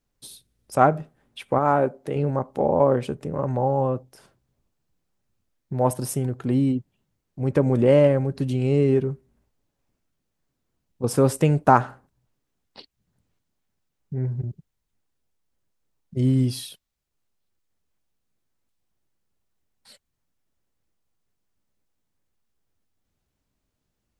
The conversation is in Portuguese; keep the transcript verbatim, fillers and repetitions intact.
sabe? Tipo, ah, tem uma Porsche, tem uma moto, mostra assim no clipe, muita mulher, muito dinheiro, você ostentar. Uhum. Isso.